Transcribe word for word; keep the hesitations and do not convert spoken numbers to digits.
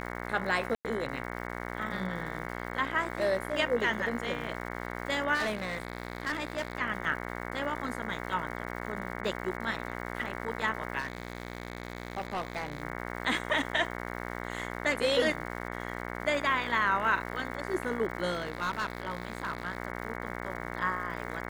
ทำร้ายคนอื่นเนี่ยแล้วถ้าเทียบกันนะเจ๊เจ๊ว่าอะไรนะถ้าให้เทียบกันอ่ะเจ๊ว่าคนสมัยก่อนกับคนเด็กยุคใหม่ใครพูดยากกว่ากันพอๆกันแต่ก็คือใดๆแล้วอ่ะมันก็คือสรุปเลยว่าแบบเราไม่สามารถจะพูดตรงๆได้ว่า